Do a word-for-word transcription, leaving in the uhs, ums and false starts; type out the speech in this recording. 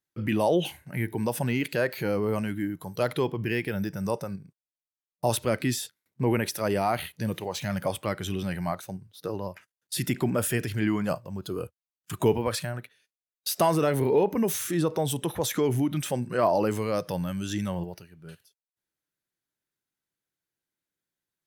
Bilal, en je komt af van hier, kijk, we gaan nu je contract openbreken en dit en dat. En afspraak is nog een extra jaar. Ik denk dat er waarschijnlijk afspraken zullen zijn gemaakt van, stel dat City komt met veertig miljoen, ja, dan moeten we verkopen waarschijnlijk. Staan ze daarvoor open of is dat dan zo toch wat schoorvoetend van, ja, allee vooruit dan en we zien dan wel wat er gebeurt?